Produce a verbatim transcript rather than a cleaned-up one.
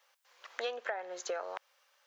Я неправильно сделала.